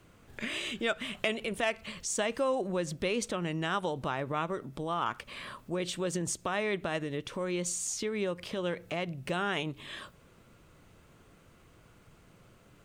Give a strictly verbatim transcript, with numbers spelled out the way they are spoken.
You know, and in fact, Psycho was based on a novel by Robert Bloch, which was inspired by the notorious serial killer Ed Gein.